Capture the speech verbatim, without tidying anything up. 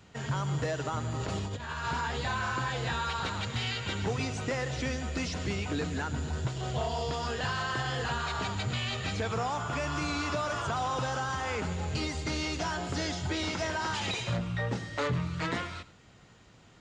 An der Wand. Ja, ja, ja. Wo ist der schönste Spiegel im Land? Oh la la. Zerbrochen die durch Zauberei ist die ganze Spiegelei.